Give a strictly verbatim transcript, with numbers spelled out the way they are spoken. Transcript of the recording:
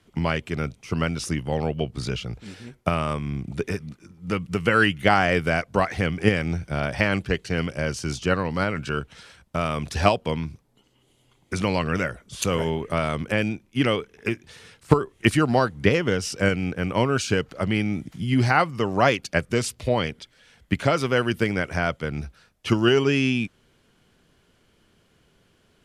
Mike in a tremendously vulnerable position. Mm-hmm. Um, the, the the very guy that brought him in, uh, handpicked him as his general manager um, to help him, is no longer there. So, right. um, and you know, it, for if you're Mark Davis and and ownership, I mean, you have the right at this point, because of everything that happened, to really